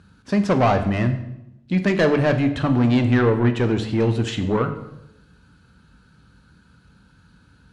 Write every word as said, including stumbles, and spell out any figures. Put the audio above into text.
Saints alive, man. Do you think I would have you tumbling in here over each other's heels if she were?